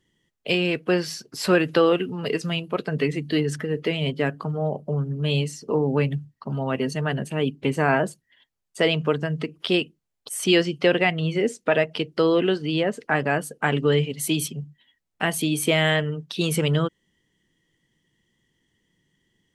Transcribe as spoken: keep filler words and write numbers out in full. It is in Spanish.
Eh, pues sobre todo el- es muy importante que si tú dices que se te viene ya como un mes o bueno, como varias semanas ahí pesadas, sería importante que sí o sí te organices para que todos los días hagas algo de ejercicio. Así sean quince minutos